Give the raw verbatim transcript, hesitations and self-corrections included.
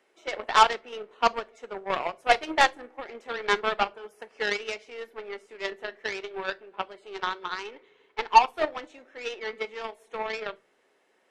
it without it being public to the world. So I think that's important to remember about those security issues when your students are creating work and publishing it online. And also, once you create your digital story or